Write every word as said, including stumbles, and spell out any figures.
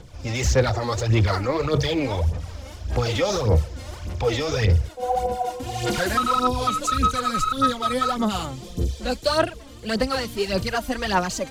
Y dice la farmacéutica, no, no tengo. Pues yodo, pues yode. Tenemos chiste en el estudio, María Lama. Doctor, lo tengo decidido, quiero hacerme la vasectomía.